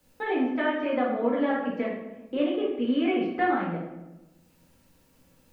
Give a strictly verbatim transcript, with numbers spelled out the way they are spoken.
Install ചെയ്ത modular kitchen എനിക്ക് തീരെ ഇഷ്ടമായില്ല.